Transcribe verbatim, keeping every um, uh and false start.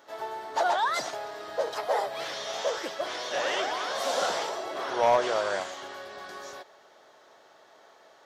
와, 야야야.